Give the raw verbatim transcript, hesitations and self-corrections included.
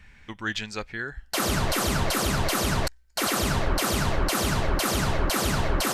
loop regions up here.